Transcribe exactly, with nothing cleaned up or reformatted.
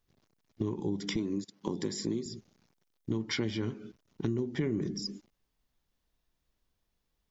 no old kings or destinies, no treasure, and no pyramids.